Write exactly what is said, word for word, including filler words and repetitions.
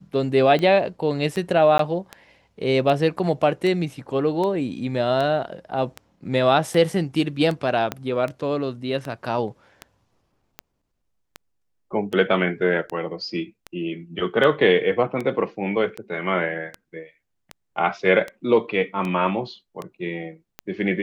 donde vaya con ese trabajo, eh, va a ser como parte de mi psicólogo y, y me va a, me va a hacer sentir bien para llevar todos los días a cabo. Completamente de acuerdo, sí. Y yo creo que es bastante profundo este tema de, de hacer lo que amamos, porque